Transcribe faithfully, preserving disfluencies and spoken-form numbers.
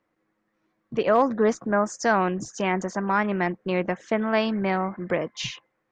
The old gristmill stone stands as a monument near the Finlay Mill Bridge.